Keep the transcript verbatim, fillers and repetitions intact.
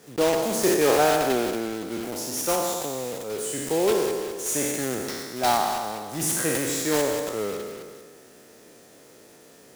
Dans tous ces théorèmes de, de consistance, on euh, suppose c'est que la distribution euh,